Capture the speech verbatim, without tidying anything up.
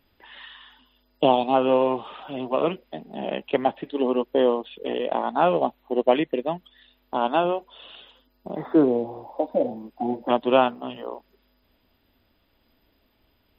Ha ganado el jugador eh, que más títulos europeos eh, ha ganado, más Europa League, perdón, ha ganado. Es un natural, ¿no? Yo